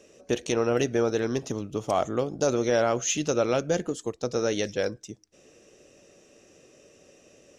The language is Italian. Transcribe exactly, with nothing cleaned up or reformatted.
perché non avrebbe materialmente potuto farlo, dato che era uscita dall'albergo scortata dagli agenti.